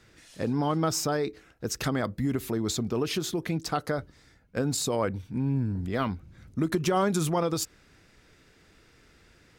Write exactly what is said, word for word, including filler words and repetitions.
And I must say, it's come out beautifully with some delicious-looking tucker inside. Mmm, yum. Luka Jones is one of the...